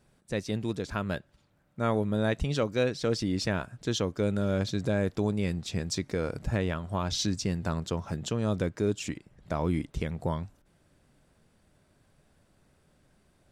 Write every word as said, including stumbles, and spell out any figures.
在监督着他们。那我们来听首歌休息一下，这首歌呢是在多年前这个太阳花事件当中很重要的歌曲《岛屿天光》。